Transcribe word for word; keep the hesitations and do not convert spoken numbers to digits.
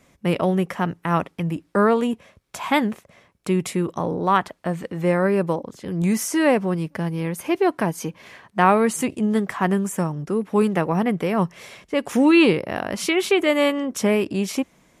may only come out in the early tenth due to a lot of variables. 뉴스에 보니까 내일 새벽까지 나올 수 있는 가능성도 보인다고 하는데요. 이제 구일 실시되는 제이십